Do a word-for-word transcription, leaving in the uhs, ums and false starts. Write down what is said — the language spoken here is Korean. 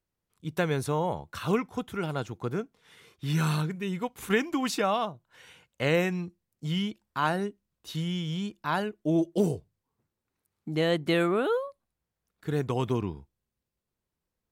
있다면서 가을 코트를 하나 줬거든. 이야, 근데 이거 브랜드 옷이야. 엔 이 알 디 이 알 오 오. 너더루? 그래, 너더루.